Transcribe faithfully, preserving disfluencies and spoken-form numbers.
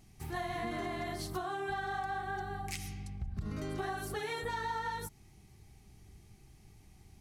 Flesh for us, dwells with us.